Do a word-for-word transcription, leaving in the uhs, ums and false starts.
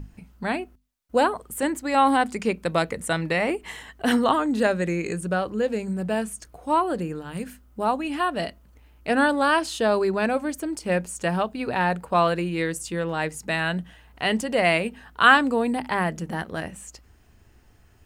right? Well, since we all have to kick the bucket someday, longevity is about living the best quality life while we have it. In our last show, we went over some tips to help you add quality years to your lifespan, and today, I'm going to add to that list.